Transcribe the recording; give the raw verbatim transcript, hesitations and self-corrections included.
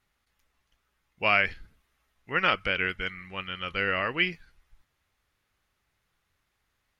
Why, we're not better than one another, are we?